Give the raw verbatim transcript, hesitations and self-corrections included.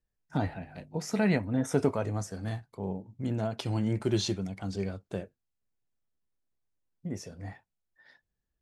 はいはいはい。オーストラリアもね、そういうとこありますよね。こう、みんな基本インクルーシブな感じがあって、いいですよね。